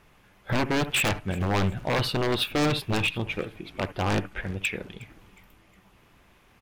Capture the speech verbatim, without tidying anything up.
Herbert Chapman won Arsenal's first national trophies but died prematurely.